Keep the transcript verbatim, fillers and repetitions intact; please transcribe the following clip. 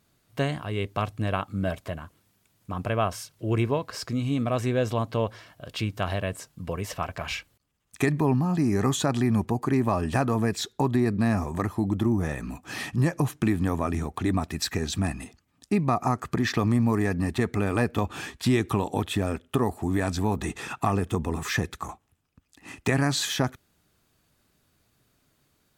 T a jej partnera Mertena. Mám pre vás úryvok z knihy Mrazivé zlato, číta herec Boris Farkaš. Keď bol malý, rozsadlinu pokrýval ľadovec od jedného vrchu k druhému. Neovplyvňovali ho klimatické zmeny. Iba ak prišlo mimoriadne teplé leto, tieklo odtiaľ trochu viac vody, ale to bolo všetko. Teraz však